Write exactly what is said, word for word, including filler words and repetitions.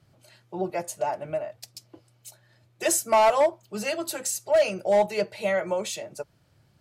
but we'll get to that in a minute. This model was able to explain all the apparent motions.